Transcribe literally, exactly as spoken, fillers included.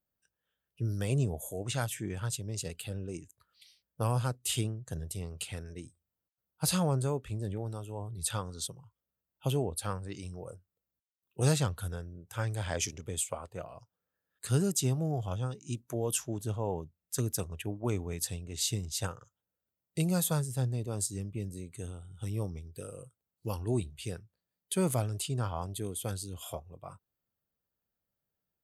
就没你我活不下去，他前面写 can't live， 然后他听可能听成 can't live， 他唱完之后评审就问他说你唱的是什么，他说我唱的是英文。我在想可能他应该海选就被刷掉了，可是这节目好像一播出之后，这个整个就蔚为成一个现象，应该算是在那段时间变成一个很有名的网络影片，最后 Valentina 好像就算是红了吧。